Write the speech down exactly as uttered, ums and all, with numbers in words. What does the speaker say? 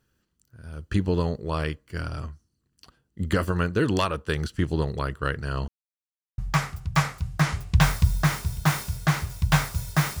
Uh, people don't like uh, government. There's a lot of things people don't like right now.